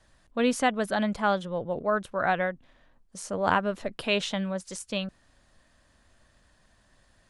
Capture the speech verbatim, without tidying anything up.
What he said was unintelligible, but words were uttered. The syllabification was distinct.